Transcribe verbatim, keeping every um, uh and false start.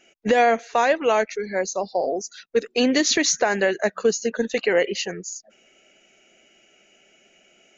There are five large rehearsal halls with industry-standard acoustic configurations.